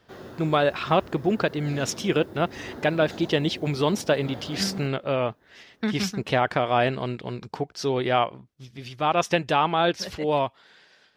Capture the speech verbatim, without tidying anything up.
nun mal hart gebunkert in Minas Tirith, ne? Gandalf geht ja nicht umsonst da in die tiefsten, äh, tiefsten Kerker rein und, und guckt so, ja, wie, wie war das denn damals vor